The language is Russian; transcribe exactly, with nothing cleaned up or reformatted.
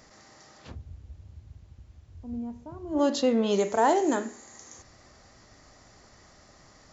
у меня самый лучший в мире правильно